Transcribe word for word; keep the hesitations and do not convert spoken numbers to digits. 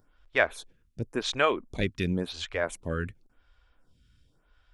"Yes, but this note," piped in Missus Gaspard.